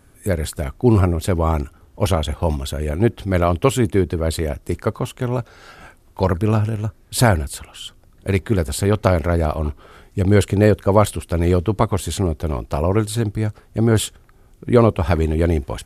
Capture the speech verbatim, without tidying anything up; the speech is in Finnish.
järjestää, kunhan se vaan osaa se hommansa. Ja nyt meillä on tosi tyytyväisiä Tikkakoskella, Korpilahdella, Säynätsalossa. Eli kyllä tässä jotain raja on. Ja myöskin ne, jotka vastustaa, niin joutuu pakosti sanoa, että ne on taloudellisempia ja myös jonot on hävinnyt ja niin pois.